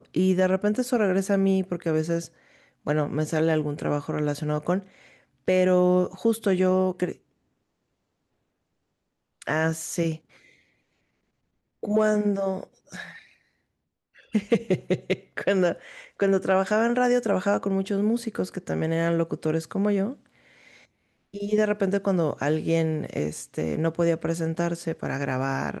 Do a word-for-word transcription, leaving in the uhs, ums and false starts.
Y de repente eso regresa a mí porque a veces, bueno, me sale algún trabajo relacionado con, pero justo yo, cre- ah, sí, cuando, cuando, cuando trabajaba en radio, trabajaba con muchos músicos que también eran locutores como yo. Y de repente cuando alguien, este, no podía presentarse para grabar